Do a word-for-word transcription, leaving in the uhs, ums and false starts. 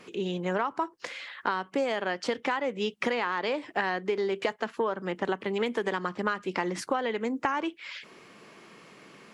in Europa uh, per cercare di creare uh, delle piattaforme per l'apprendimento della matematica alle scuole elementari